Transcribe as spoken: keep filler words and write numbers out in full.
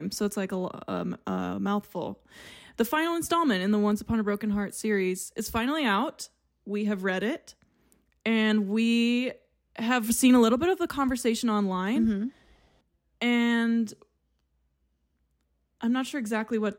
so it's like a, um, a mouthful. The final installment in the Once Upon a Broken Heart series is finally out. We have read it, and we have seen a little bit of the conversation online, mm-hmm. and I'm not sure exactly what